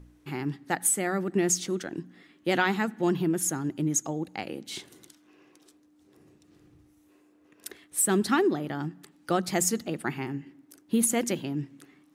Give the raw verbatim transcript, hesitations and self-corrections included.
that Sarah would nurse children, yet I have borne him a son in his old age." Sometime later, God tested Abraham. He said to him,